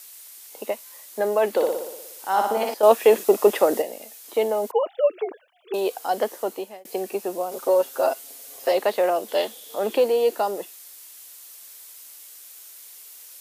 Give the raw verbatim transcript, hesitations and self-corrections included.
ठीक है। नंबर दो, आपने सॉफ्ट ड्रिंक्स बिल्कुल छोड़ देने हैं। जिन लोगों को की आदत होती है, जिनकी जुबान को उसका जायका चढ़ा होता है, उनके लिए ये काम